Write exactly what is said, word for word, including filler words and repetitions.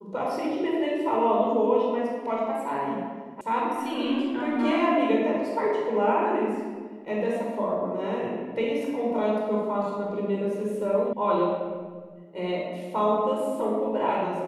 O sentimento dele fala: "Ó, não vou hoje, mas pode passar aí", sabe. Sim, Porque, aham. amiga, até nos particulares é dessa forma, né. Tem esse contrato que eu faço na primeira sessão: "Olha, eh, faltas são cobradas".